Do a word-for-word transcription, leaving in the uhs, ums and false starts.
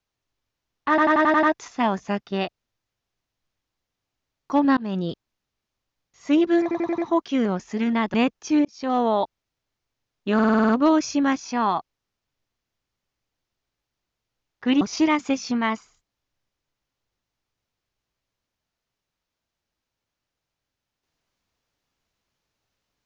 暑さを避け、こまめに水分補給をするなど熱中症を予防しましょう。繰りお知らせします。